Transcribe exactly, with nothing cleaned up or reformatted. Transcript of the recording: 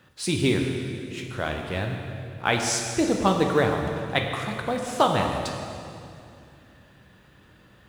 "See here," she cried again. "I spit upon the ground and crack my thumb at it."